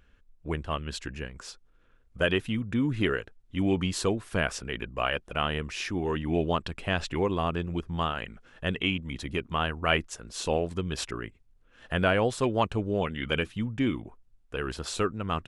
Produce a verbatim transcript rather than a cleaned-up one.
went on Mister Jenks, "that if you do hear it, you will be so fascinated by it that I am sure you will want to cast your lot in with mine and aid me to get my rights and solve the mystery. And I also want to warn you that if you do, there is a certain amount